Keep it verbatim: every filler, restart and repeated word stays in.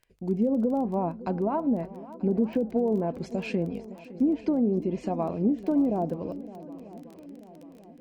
Гудела голова, а главное, на душе полное опустошение. Ничто не интересовало, ничто не радовало.